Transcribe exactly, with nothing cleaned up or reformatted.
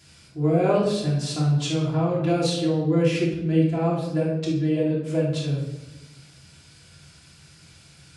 Well, said Sancho, how does your worship make out that to be an adventure?